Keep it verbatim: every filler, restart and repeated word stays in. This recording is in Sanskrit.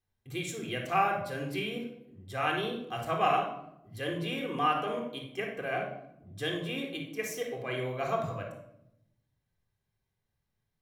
विधिषु यथा जञ्जीर्, जानी अथवा जञ्जीर् मातम् इत्यत्र जञ्जीर् इत्यस्य उपयोगः भवति।